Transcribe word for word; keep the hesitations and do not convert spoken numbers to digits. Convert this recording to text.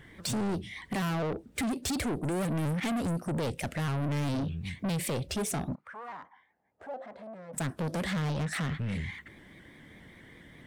ที่เราที่ถูกเลือกนะให้มาอินคูเบตกับเราในในเฟสที่สองเพื่อเพื่อพัฒนาจากโปรโตไทป์อะค่ะ